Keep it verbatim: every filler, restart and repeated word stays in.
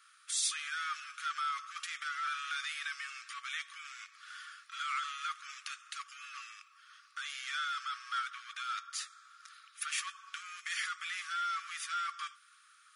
صيام كما كتب على الذين من قبلكم لعلكم تتقون أياما معدودات فشدوا بحبلها وثاقا